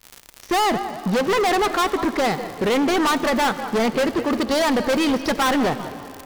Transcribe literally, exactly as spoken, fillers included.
Sir, எவ்வளவு நேரமா காத்துட்டு இருக்க? ரெண்டே மாத்திரை தான் எனக்கு எடுத்து கொடுத்துட்டு அந்த பெரிய லிஸ்ட பாருங்க.